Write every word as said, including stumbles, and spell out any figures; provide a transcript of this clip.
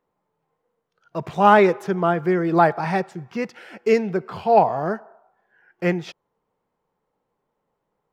apply it to my very life. I had to get in the car and